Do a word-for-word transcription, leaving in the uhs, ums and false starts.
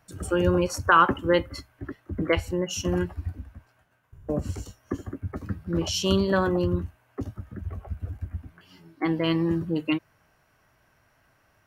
So you may start with definition of machine learning, and then you can